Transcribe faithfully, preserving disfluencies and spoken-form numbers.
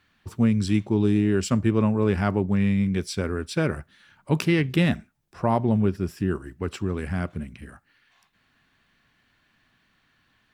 wings equally, or some people don't really have a wing, et cetera, et cetera. Okay, again, problem with the theory. What's really happening here?